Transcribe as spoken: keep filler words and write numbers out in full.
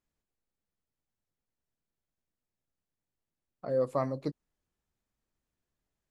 ايوه فاهمك.